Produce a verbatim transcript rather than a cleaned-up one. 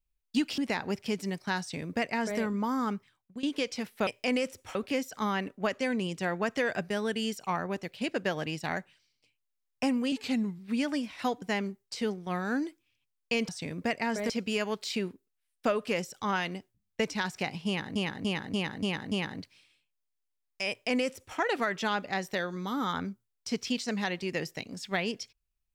You can do that with kids in a classroom, but as right. their mom, we get to focus, and it's focus on what their needs are, what their abilities are, what their capabilities are. And we can really help them to learn in classroom, but as right. the, to be able to focus on the task at hand, hand, hand, hand, hand, hand. And it's part of our job as their mom to teach them how to do those things, right?